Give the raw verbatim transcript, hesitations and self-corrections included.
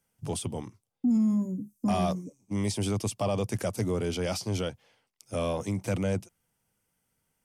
spôsobom. Mm, mm. A myslím, že toto spadá do tej kategórie, že jasne, že uh, internet